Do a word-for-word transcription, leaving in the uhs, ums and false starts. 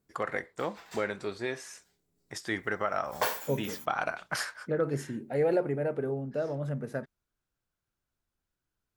Correcto. Bueno, entonces estoy preparado. Ok, Dispara. claro que sí. Ahí va la primera pregunta. Vamos a empezar.